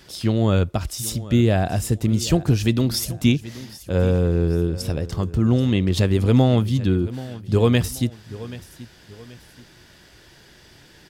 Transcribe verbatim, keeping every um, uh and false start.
qui ont euh, participé à, à cette émission, que je vais donc citer. Euh, ça va être un peu long, mais, mais j'avais vraiment envie de, de remercier